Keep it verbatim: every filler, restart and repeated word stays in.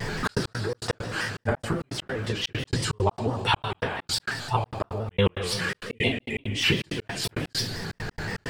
That's really starting to shift into a lot more pop apps, pop up mailers, and, and shift to that space.